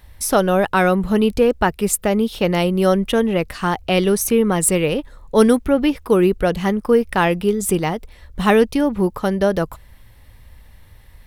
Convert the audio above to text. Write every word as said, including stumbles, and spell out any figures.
চনৰ আৰম্ভণিতে পাকিস্তানী সেনাই নিয়ন্ত্ৰণ ৰেখা এল অ' চিৰ মাজেৰে অনুপ্ৰৱেশ কৰি প্ৰধানকৈ কাৰ্গিল জিলাত ভাৰতীয় ভূখণ্ড দখল